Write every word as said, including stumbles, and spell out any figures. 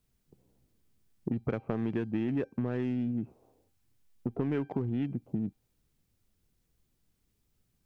e pra família dele, mas eu tô meio corrido que